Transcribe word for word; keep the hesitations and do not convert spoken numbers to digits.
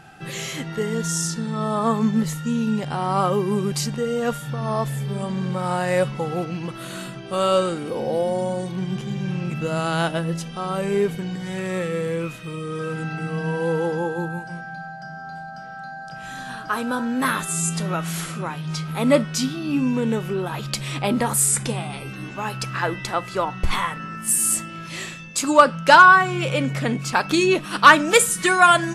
There's something out there far from my home, a longing that I've never known. I'm a master of fright and a demon of light, and I'll scare you right out of your pants. To a guy in Kentucky, I'm Mister Un-